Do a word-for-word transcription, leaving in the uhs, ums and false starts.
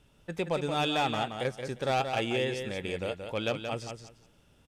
രണ്ടായിരത്തി പതിനാലിലാണ് S Chithra I A S നേടിയത്. കൊല്ലം